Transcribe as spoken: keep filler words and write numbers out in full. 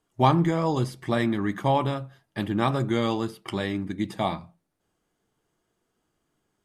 One girl is playing a recorder and another girl is playing the guitar.